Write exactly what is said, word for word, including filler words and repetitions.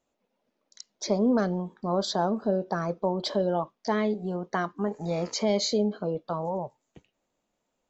請問我想去大埔翠樂街要搭乜嘢車先去到